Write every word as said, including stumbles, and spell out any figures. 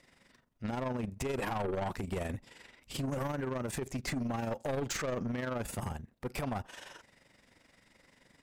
Not only did Hal walk again, he went on to run a fifty-two mile ultra marathon. But come on.